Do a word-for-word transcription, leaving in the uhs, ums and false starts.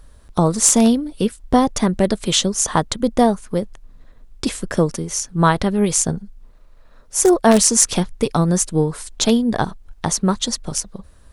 All the same, if bad-tempered officials had to be dealt with, difficulties might have arisen. Still Ursus kept the honest wolf chained up as much as possible.